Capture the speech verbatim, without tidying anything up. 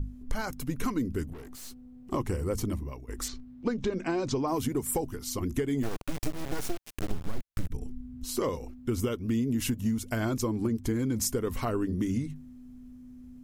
Path to becoming bigwigs. Okay, that's enough about wigs. LinkedIn Ads allows you to focus on getting your B two B message to the right people. So, does that mean you should use ads on LinkedIn instead of hiring me?